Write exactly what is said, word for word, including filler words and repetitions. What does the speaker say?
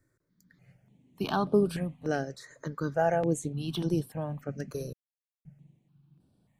The elbow drew blood, and Guevara was immediately thrown from the game.